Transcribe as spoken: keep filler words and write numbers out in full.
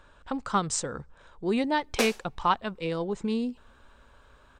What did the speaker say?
Come, come, sir, will you not take a pot of ale with me?